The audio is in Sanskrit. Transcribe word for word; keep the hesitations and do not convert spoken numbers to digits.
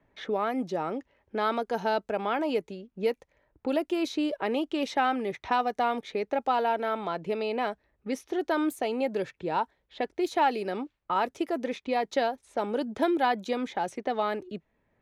ष़्वान् ज़ाङ्ग् नामकः प्रमाणयति यत् पुलकेशी अनेकेषां निष्ठावतां क्षेत्रपालानां माध्यमेन विस्तृतं सैन्यदृष्ट्या शक्तिशालिनं, आर्थिकदृष्ट्या च समृद्धं राज्यं शासितवान् इति।